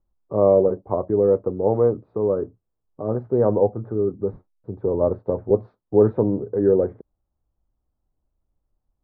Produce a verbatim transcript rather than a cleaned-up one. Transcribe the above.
uh like popular at the moment. So like honestly, I'm open to listen to a lot of stuff. What's what are some of your like